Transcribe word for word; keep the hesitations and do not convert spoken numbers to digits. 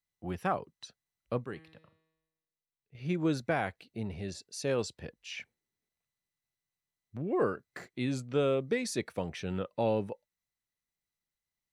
without a breakdown. He was back in his sales pitch. Work is the basic function of